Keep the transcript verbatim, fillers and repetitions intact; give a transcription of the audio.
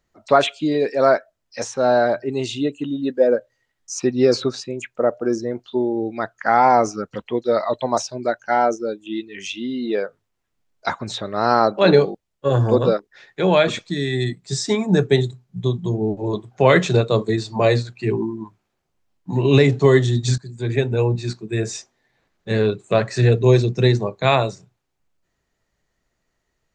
tu acha que ela, essa energia que ele libera seria suficiente para, por exemplo, uma casa, para toda a automação da casa de energia, ar-condicionado? Olha, eu, uhum. toda... eu acho que, que sim, depende do, do, do porte, né? Talvez mais do que um, um leitor de disco de hidrogênio, não, um disco desse, é, que seja dois ou três numa casa.